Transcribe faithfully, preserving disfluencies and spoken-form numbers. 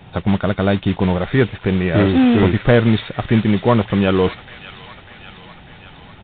ακόμα καλά καλά και η εικονογραφία της ταινίας, mm. ότι φέρνεις αυτή την εικόνα στο μυαλό σου.